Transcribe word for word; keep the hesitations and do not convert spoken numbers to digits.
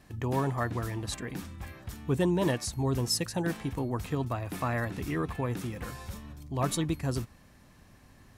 door and hardware industry. Within minutes, more than six hundred people were killed by a fire at the Iroquois Theater, largely because of